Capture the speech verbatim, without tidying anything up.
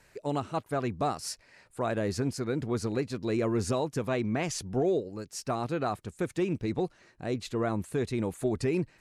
on a Hutt Valley bus. Friday's incident was allegedly a result of a mass brawl that started after fifteen people, aged around thirteen or fourteen,